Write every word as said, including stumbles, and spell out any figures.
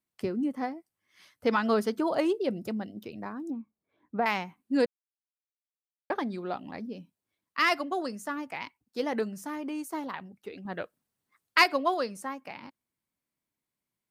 kiểu như thế. Thì mọi người sẽ chú ý giùm cho mình chuyện đó nha. Và người rất là nhiều lần là cái gì? Ai cũng có quyền sai cả, chỉ là đừng sai đi sai lại một chuyện là được. Ai cũng có quyền sai cả.